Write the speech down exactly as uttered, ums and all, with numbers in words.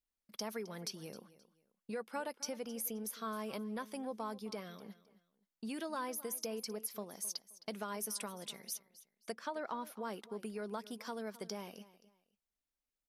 everyone to you. Your productivity seems high and nothing will bog you down. Utilize this day to its fullest, advise astrologers. The color off-white will be your lucky color of the day.